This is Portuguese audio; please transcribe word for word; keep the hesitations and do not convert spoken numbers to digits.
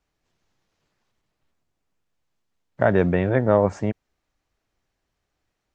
Cara, é bem legal, assim.